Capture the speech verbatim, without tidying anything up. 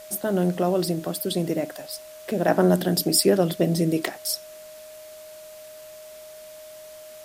proposta no inclou els impostos indirectes, que graven la transmissió dels béns indicats.